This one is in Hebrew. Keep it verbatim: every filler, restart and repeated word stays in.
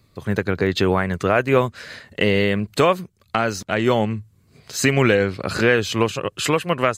תוכנית הכלכלית של וויינט רדיו. טוב, אז היום, שימו לב, אחרי שלוש מאות